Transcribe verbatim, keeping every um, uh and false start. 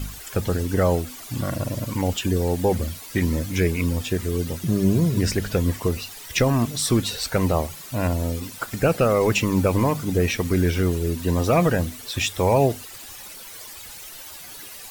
который играл молчаливого Боба в фильме «Джей и молчаливый Боб», mm-hmm. если кто не в курсе. В чем суть скандала? Когда-то очень давно, когда еще были живы динозавры, существовал